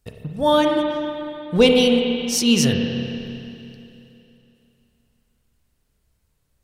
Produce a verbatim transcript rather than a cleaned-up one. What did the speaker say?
one winning season.